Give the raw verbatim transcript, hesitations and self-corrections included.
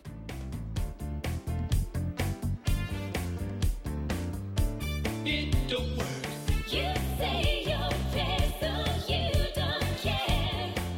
It don't work. You say your prayers, so you don't care.